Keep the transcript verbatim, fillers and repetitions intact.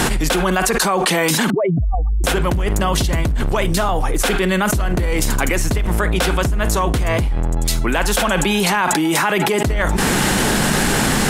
is doing lots of cocaine. Wait, no, it's living with no shame. Wait, no, it's sleeping in on Sundays. I guess it's different for each of us and that's okay. Well, I just wanna be happy. How to get there?